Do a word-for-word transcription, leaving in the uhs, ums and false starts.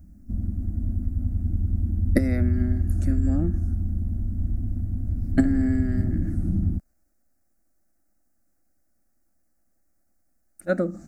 Eh, ¿Qué más? Mm. Claro.